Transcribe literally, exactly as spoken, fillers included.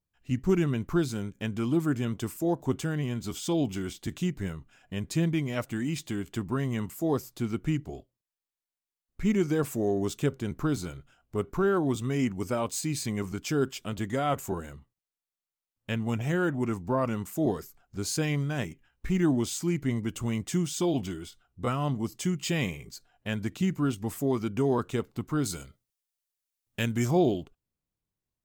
He put him in prison and delivered him to four quaternions of soldiers to keep him, intending after Easter to bring him forth to the people. Peter therefore was kept in prison, but prayer was made without ceasing of the church unto God for him. And when Herod would have brought him forth, the same night, Peter was sleeping between two soldiers, bound with two chains, and the keepers before the door kept the prison. And behold,